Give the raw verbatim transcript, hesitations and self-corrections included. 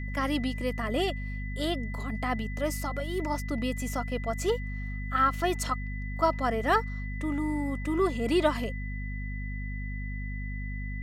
तरकारी विक्रेताले एक घन्टाभित्रै सबै वस्तु बेचिसकेपछि आफै छक्क परेर टुलुटुलु हेरिरहे।